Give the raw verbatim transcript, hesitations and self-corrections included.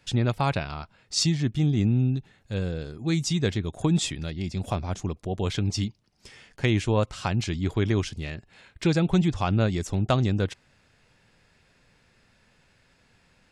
十年的发展啊，昔日濒临呃危机的这个昆曲呢，也已经焕发出了勃勃生机。可以说弹指一挥六十年，浙江昆剧团呢，也从当年的